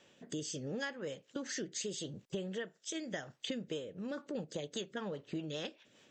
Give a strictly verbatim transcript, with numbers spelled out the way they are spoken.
대신 응아르에 뚝수 최신 댕럽 찐다 춘배 먹봉 개기 당의 균에